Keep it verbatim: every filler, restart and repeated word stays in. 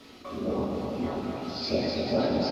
Se